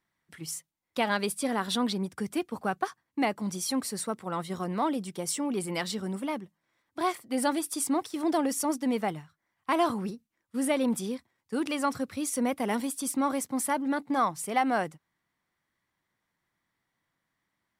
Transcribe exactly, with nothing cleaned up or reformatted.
Plus. Car investir l'argent que j'ai mis de côté, pourquoi pas? Mais à condition que ce soit pour l'environnement, l'éducation ou les énergies renouvelables. Bref, des investissements qui vont dans le sens de mes valeurs. Alors oui, vous allez me dire, toutes les entreprises se mettent à l'investissement responsable maintenant, c'est la mode.